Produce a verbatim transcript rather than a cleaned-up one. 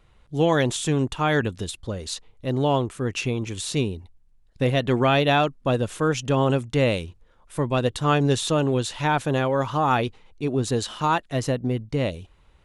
Lawrence soon tired of this place and longed for a change of scene. They had to ride out by the first dawn of day, for by the time the sun was half an hour high, it was as hot as at midday.